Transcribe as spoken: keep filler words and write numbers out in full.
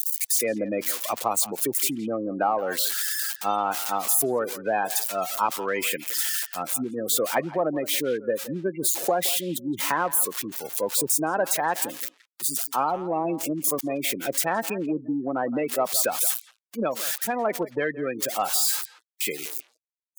stand to make a possible fifteen million dollars uh, uh, for that uh, operation. Uh, you know, so I just want to make sure that these are just questions we have for people, folks. It's not attacking. This is online information. Attacking would be when I make up stuff. You know, kind of like what they're doing to us, Shady.